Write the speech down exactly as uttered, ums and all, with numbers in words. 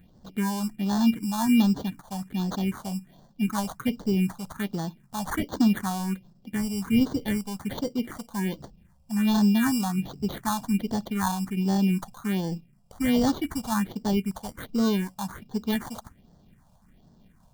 Dawn learned nine months after fertilisation and grows quickly into a toddler. By six months old, the baby is usually able to sit with support, and around nine months is starting to get around and learning to crawl. Curiosity drives the baby to explore as she progresses